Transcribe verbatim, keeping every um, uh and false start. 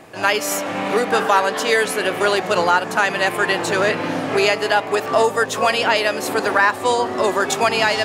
A nice group of volunteers that have really put a lot of time and effort into it. We ended up with over twenty items for the raffle, over twenty items